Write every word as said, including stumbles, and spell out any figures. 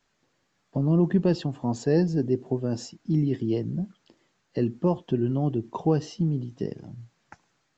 Pendant l'occupation française des provinces illyriennes, elle porte le nom de Croatie militaire.